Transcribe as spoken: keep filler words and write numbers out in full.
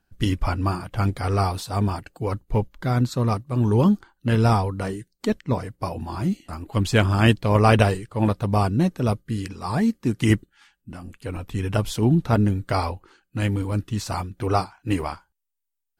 ปีผ่านมาทางการลาวสามารถกวดพบการสลัดบังหลวงในลาวได้เจ็ดร้อยเป้าหมายสร้างความเสียหายต่อรายได้ของรัฐบาลในแต่ละปีหลายตึกกิบดังเจ้าหน้าที่ระดับสูงท่านหนึ่งกล่าวในมื้อวันที่สามตุลานี้ว่า